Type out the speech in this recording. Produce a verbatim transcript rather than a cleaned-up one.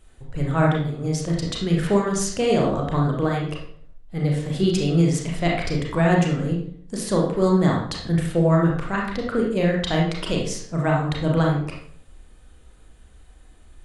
Pinhardening is that it may form a scale upon the blank, and if the heating is effected gradually, the soap will melt and form a practically airtight case around the blank.